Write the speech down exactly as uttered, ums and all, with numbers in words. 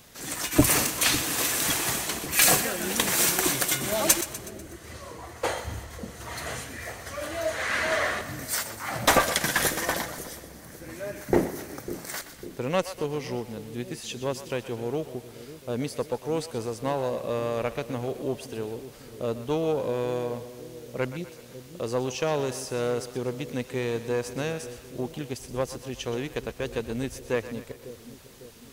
тринадцятого жовтня дві тисячі двадцять третього року місто Покровське зазнало ракетного обстрілу. До робіт залучались співробітники Де Ес Не Ес у кількості двадцять три чоловіка та п'ять одиниць техніки.